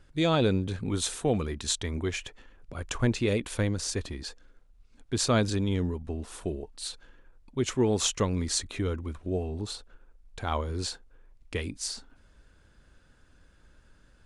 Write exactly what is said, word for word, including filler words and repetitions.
The island was formerly distinguished by twenty-eight famous cities, besides innumerable forts, which were all strongly secured with walls, towers, gates,